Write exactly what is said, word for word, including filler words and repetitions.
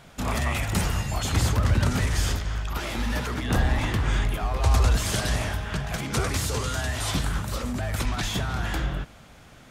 Watch me swerve in the mix. I am in every lane. Y'all all are the same. Everybody so lame, but I'm back for my shine.